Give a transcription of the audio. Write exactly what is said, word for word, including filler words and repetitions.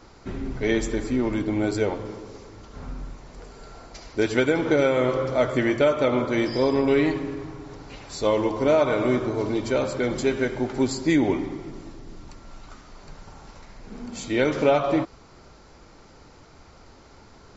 că este Fiul lui Dumnezeu. Deci vedem că activitatea Mântuitorului sau lucrarea lui duhovnicească începe cu pustiul. Și el, practic,